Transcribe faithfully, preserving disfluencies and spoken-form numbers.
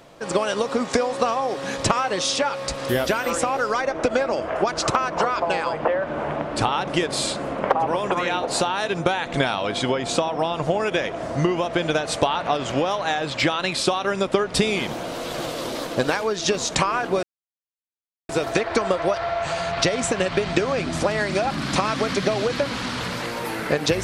Going and look who fills the hole. Todd is shucked. Yep. Johnny Sauter right up the middle. Watch Todd drop now. Todd gets thrown to the outside and back now. It's the way you saw Ron Hornaday move up into that spot, as well as Johnny Sauter in the thirteen. And that was just Todd was a victim of what Jason had been doing, flaring up. Todd went to go with him, and Jason